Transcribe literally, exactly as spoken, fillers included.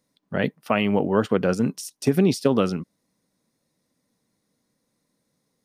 right? Finding what works, what doesn't. Tiffany still doesn't.